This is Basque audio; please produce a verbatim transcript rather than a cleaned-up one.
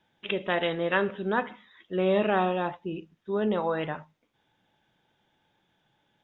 Hildiketaren erantzunak leherrarazi zuen egoera.